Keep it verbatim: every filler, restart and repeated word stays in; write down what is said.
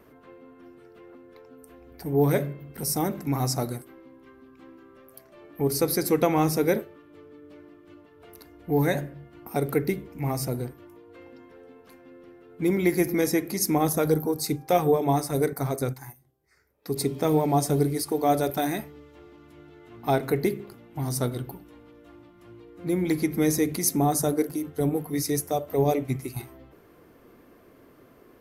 तो वो है प्रशांत महासागर। और सबसे छोटा महासागर वो है आर्कटिक महासागर। निम्नलिखित में से किस महासागर को छिपता हुआ महासागर कहा जाता है? तो छिपता हुआ महासागर किसको कहा जाता है? आर्कटिक महासागर को। निम्नलिखित में से किस महासागर की प्रमुख विशेषता प्रवाल भीति है?